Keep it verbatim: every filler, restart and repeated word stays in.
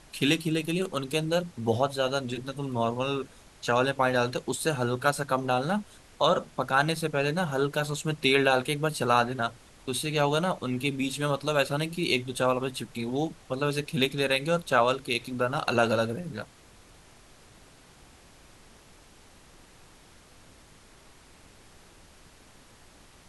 खिले खिले के लिए उनके अंदर बहुत ज्यादा, जितना तुम नॉर्मल चावल में पानी डालते हो उससे हल्का सा कम डालना। और पकाने से पहले ना हल्का सा उसमें तेल डाल के एक बार चला देना। तो उससे क्या होगा ना, उनके बीच में मतलब ऐसा नहीं कि एक दो चावल अपने चिपके, वो मतलब ऐसे खिले खिले रहेंगे और चावल के एक एक दाना अलग अलग रहेगा।